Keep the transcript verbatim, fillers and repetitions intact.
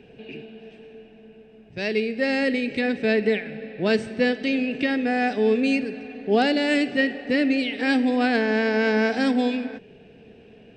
فلذلك فادع واستقم كما أمرت ولا تتبع أهواءهم